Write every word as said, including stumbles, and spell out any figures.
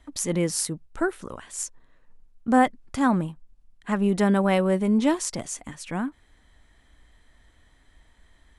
perhaps it is superfluous. But tell me, have you done away with injustice, Estra?